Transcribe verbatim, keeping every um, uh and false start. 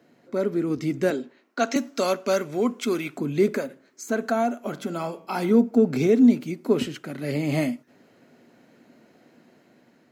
पर विरोधी दल कथित तौर पर वोट चोरी को लेकर सरकार और चुनाव आयोग को घेरने की कोशिश कर रहे हैं।